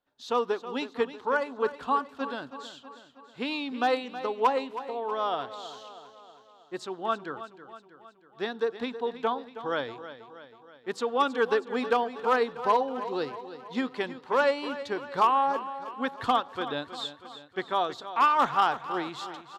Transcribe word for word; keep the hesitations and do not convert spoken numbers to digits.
so that we could pray with confidence. He made the way for us. It's a wonder then that people don't pray. It's a wonder that we don't pray boldly. You can pray to God with confidence because our high priest